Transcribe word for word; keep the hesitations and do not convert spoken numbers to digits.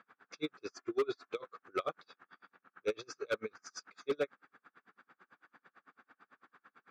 Mitglied des Duos Doc Blood, welches er mit Skrillex